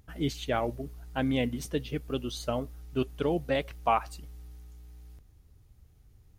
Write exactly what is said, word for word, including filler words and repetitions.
este álbum à minha lista de reprodução do Throwback Party.